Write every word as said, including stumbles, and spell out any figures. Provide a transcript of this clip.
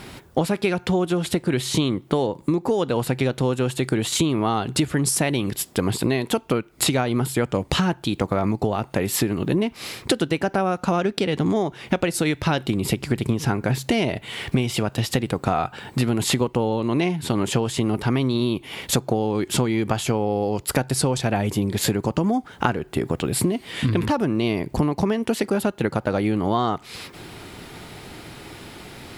お酒が登場してくるシーンと向こうでお酒が登場してくるシーンは different settings って言ってましたね。ちょっと違いますよと。パーティーとかが向こうあったりするのでね、ちょっと出方は変わるけれども、やっぱりそういうパーティーに積極的に参加して名刺渡したりとか、自分の仕事のねその昇進のためにそこそういう場所を使ってソーシャライジングすることもあるっていうことですね。でも多分ねこのコメントしてくださってる方が言うのは